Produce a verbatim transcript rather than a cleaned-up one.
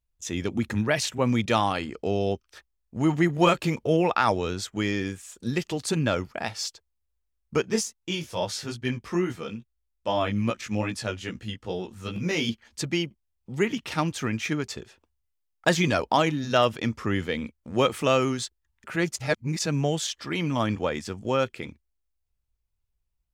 that we can rest when we die, or we'll be working all hours with little to no rest. But this ethos has been proven by much more intelligent people than me to be really counterintuitive. As you know, I love improving workflows, creating some more streamlined ways of working.